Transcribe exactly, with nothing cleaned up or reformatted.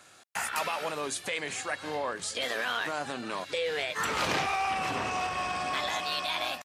How about one of those famous Shrek roars? Do the roar. Rather not. Do it. I love you, Daddy.